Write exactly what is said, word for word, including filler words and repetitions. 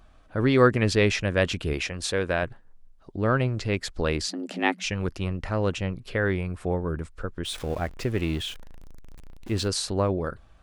a reorganization of education so that learning takes place in connection with the intelligent carrying forward of purposeful activities is a slower,